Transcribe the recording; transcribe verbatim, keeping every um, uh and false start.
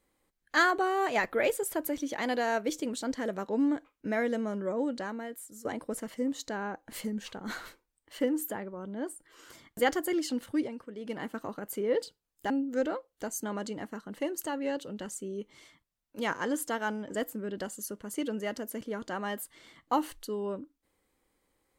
Aber ja, Grace ist tatsächlich einer der wichtigen Bestandteile, warum Marilyn Monroe damals so ein großer Filmstar, Filmstar, Filmstar geworden ist. Sie hat tatsächlich schon früh ihren Kolleginnen einfach auch erzählt, dann würde, dass Norma Jean einfach ein Filmstar wird und dass sie ja alles daran setzen würde, dass es so passiert. Und sie hat tatsächlich auch damals oft so